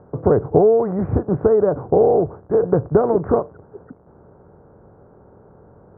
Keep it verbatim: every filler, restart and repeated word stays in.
Pray. Oh, you shouldn't say that. Oh, Donald Trump.